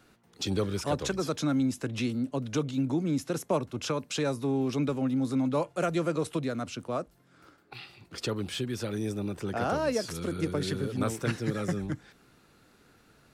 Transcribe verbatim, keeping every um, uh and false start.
Dzień dobry z Katowic. Od czego zaczyna minister dzień? Od joggingu, minister sportu, czy od przyjazdu rządową limuzyną do radiowego studia na przykład? Chciałbym przybiec, ale nie znam na tyle Katowic. A, jak sprytnie pan się wywinął. Następnym razem...